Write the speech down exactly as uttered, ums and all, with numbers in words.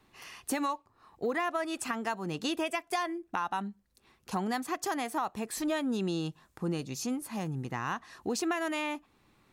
제목 오라버니 장가 보내기 대작전 마밤. 경남 사천에서 백수년님이 보내주신 사연입니다. 오십만 원에